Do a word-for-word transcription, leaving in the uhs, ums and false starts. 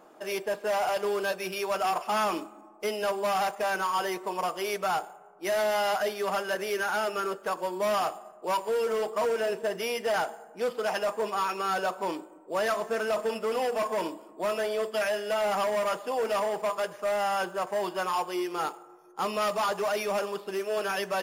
الذي تساءلون به والأرحام إن الله كان عليكم رقيبا. يا أيها الذين آمنوا اتقوا الله وقولوا قولا سديدا يصلح لكم أعمالكم ويغفر لكم ذنوبكم ومن يطع الله ورسوله فقد فاز فوزا عظيما. أما بعد أيها المسلمون عباد